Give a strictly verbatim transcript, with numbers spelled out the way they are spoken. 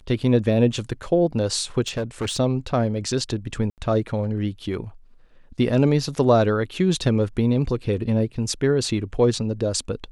taking advantage of the coldness which had for some time existed between Taiko and Rikyū. The enemies of the latter accused him of being implicated in a conspiracy to poison the despot.